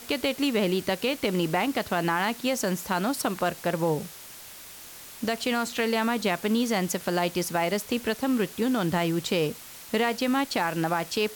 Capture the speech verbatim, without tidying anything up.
કે તેટલી વહેલી તકે તેમની બેંક અથવા નાણાકીય સંસ્થાનો સંપર્ક કરવો. દક્ષિણ ઓસ્ટ્રેલિયામાં જેપનીઝ એન્સેફેલાઇટિસ વાયરસથી પ્રથમ મૃત્યુ નોંધાયું છે. રાજ્યમાં ચાર નવા ચેપ